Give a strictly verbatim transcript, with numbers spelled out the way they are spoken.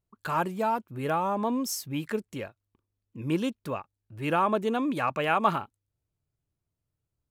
कार्यात् विरामं स्वीकृत्य मिलित्वा विरामदिनं यापयामः।